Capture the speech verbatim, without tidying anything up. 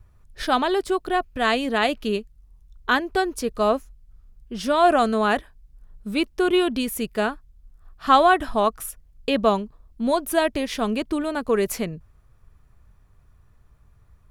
সমালোচকরা প্রায়ই রায়কে Anton Chekhov, Jean Renoir, Vittorio D seeker, Howard Hawks এবং মোৎসার্টের সঙ্গে তুলনা করেছেন।